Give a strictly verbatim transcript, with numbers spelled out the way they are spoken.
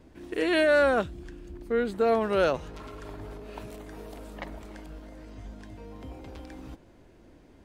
Yeah, first down rail.